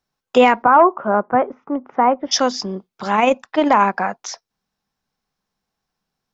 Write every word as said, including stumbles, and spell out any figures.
Der Baukörper ist mit zwei Geschossen breit gelagert.